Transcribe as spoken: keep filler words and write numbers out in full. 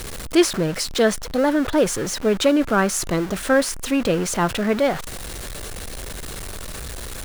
This makes just eleven places where Jenny Brice spent the first three days after her death.